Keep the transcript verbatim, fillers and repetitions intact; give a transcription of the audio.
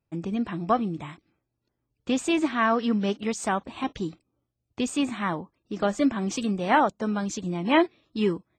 만드는 방법입니다. This is how you make yourself happy. This is how. 이것은 방식인데요. 어떤 방식이냐면 you,